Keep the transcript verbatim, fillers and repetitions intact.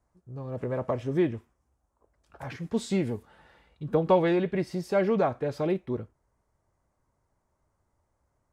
na primeira parte do vídeo? Acho impossível. Então talvez ele precise se ajudar, ter essa leitura.